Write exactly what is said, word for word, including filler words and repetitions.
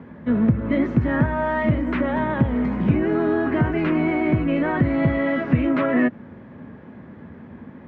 This time, this time, you got me hanging on every word.